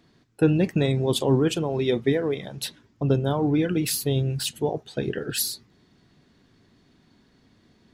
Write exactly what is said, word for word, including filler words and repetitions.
The nickname was originally a variant on the now rarely seen straw plaiters.